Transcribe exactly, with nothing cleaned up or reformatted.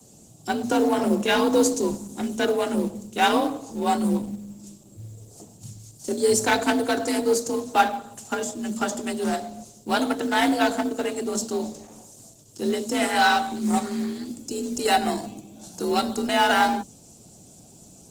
अंतर्वन हो, क्या हो दोस्तों, अंतर्वन हो, क्या हो, वन हो। चलिए इसका खंड करते हैं दोस्तों, पार्ट फर्स्ट फर्स्ट में जो है वन बटा नाइन का खंड करेंगे दोस्तों। तो लेते हैं आप हम तीन तिया नौ, तो वन तो नहीं आ रहा,